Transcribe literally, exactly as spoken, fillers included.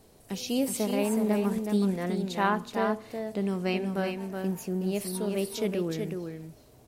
Aschia serena Martin all'entschatta da november in siu niev survetsch ad Ulm.